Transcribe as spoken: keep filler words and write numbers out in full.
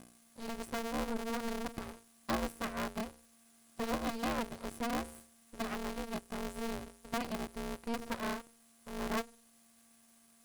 اللي بيسموه هرمون المتعة أو السعادة، فهو يلعب الأساس بعملية تنظيم دائرة المكافأة